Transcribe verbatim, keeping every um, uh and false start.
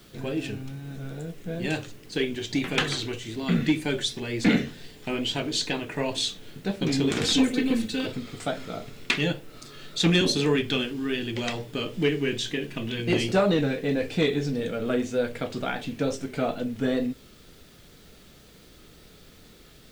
equation. Uh, okay. Yeah, so you can just defocus as much as you like, defocus the laser, and then just have it scan across Definitely until it gets soft enough to... I can perfect that. Yeah. Somebody else has already done it really well, but we're, we're just getting it comes in. It's the done in a in a kit, isn't it? A laser cutter that actually does the cut and then